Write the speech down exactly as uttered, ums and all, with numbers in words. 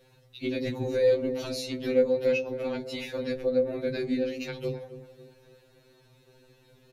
Il a découvert le principe de l'avantage comparatif indépendamment de David Ricardo.